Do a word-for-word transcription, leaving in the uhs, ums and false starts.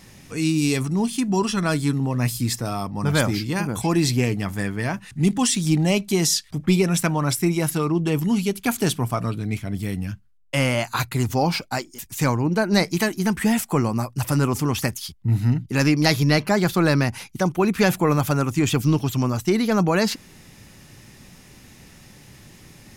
Οι ευνούχοι μπορούσαν να γίνουν μοναχοί στα μοναστήρια, χωρίς γένεια βέβαια. Μήπως οι γυναίκες που πήγαιναν στα μοναστήρια θεωρούνται ευνούχοι, γιατί και αυτές προφανώς δεν είχαν γένεια. Ε, ακριβώς, θεωρούνταν, ναι, ήταν, ήταν πιο εύκολο να, να φανερωθούν ως τέτοιοι. Mm-hmm. Δηλαδή, μια γυναίκα, γι' αυτό λέμε, ήταν πολύ πιο εύκολο να φανερωθεί ως ευνούχος στο μοναστήρι για να μπορέσει